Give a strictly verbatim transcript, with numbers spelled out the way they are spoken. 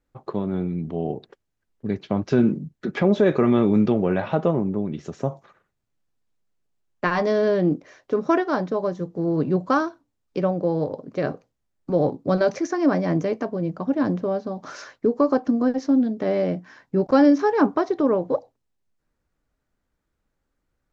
그거는 뭐 모르겠지만 아무튼 평소에 그러면 운동 원래 하던 운동은 있었어? 나는 좀 허리가 안 좋아가지고 요가 이런 거 이제 뭐 워낙 책상에 많이 앉아 있다 보니까 허리 안 좋아서 요가 같은 거 했었는데 요가는 살이 안 빠지더라고.